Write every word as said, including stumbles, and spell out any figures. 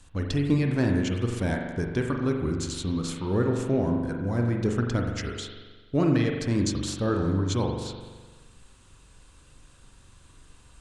By taking advantage of the fact that different liquids assume a spheroidal form at widely different temperatures, one may obtain some startling results.